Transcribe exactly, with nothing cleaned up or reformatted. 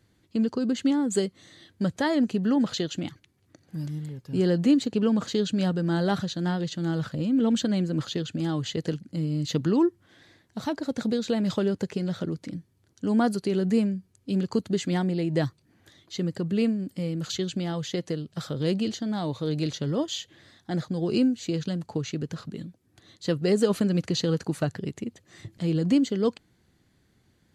עם ליקוי בשמיעה, זה מתי הם קיבלו מכשיר שמיעה. ילדים שקיבלו מכשיר שמיעה במהלך השנה הראשונה לחיים, לא משנה אם זה מכשיר שמיעה או שתל אה, שבלול, אחר כך התחביר שלהם יכול להיות תקין לחלוטין. לעומת זאת, ילדים עם לקות בשמיעה מלידה, שמקבלים אה, מכשיר שמיעה או שתל אחרי גיל שנה או אחרי גיל שלוש, אנחנו רואים שיש להם קושי בתחביר. עכשיו, באיזה אופן זה מתקשר לתקופה קריטית? הילדים שלא